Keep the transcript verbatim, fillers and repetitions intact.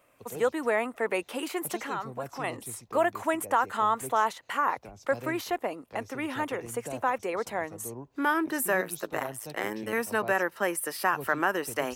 you'll be wearing for vacations to come with Quince. Go to quince.com slash pack for free shipping and three hundred sixty-five day returns. Mom deserves the best, and there's no better place to shop for Mother's Day